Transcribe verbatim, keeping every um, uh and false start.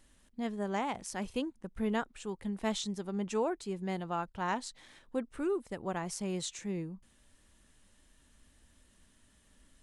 Nevertheless, I think the prenuptial confessions of a majority of men of our class would prove that what I say is true.